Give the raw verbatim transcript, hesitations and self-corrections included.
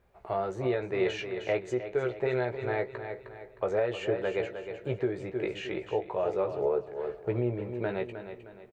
Az I N D-s exit történetnek az elsődleges időzítési oka az az volt, hogy mi, mint menedzsment